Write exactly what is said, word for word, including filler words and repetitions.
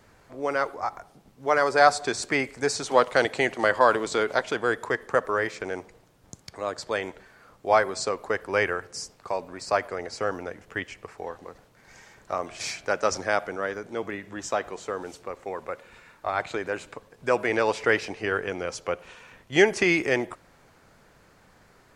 When I, when I was asked to speak, this is what kind of came to my heart. It was a, actually a very quick preparation, and I'll explain why it was so quick later. It's called recycling a sermon that you've preached before, but um, shh, that doesn't happen, right? Nobody recycles sermons before, but uh, actually there's there'll be an illustration here in this. But unity in